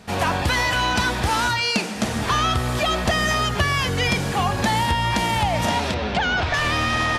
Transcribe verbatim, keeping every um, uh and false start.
Davvero la puoi, occhio te la vedi con me, con me.